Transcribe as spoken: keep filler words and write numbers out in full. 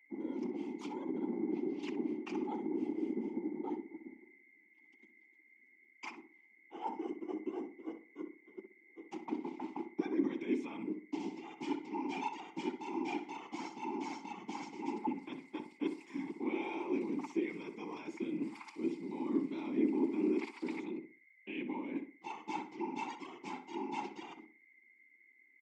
Happy birthday, son. Well, it would seem that the lesson was more valuable than the present. Hey, boy.